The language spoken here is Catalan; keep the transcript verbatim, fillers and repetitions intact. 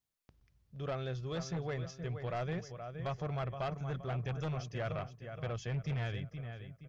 Durant les dues següents temporades va formar part del planter donostiarra, però sent inèdit.